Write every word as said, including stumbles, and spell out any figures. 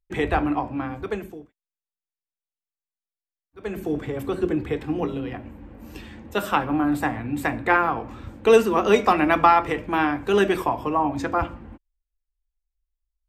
เพชรอะมันออกมาก็เป็นฟูลก็เป็นฟูลเพจก็คือเป็นเพชรทั้งหมดเลยอะจะขายประมาณแสนแสนเก้าก็เลยรู้สึกว่าเอ้ยตอนนั้นนะบ้าเพชรมาก็เลยไปขอเขาลองใช่ปะ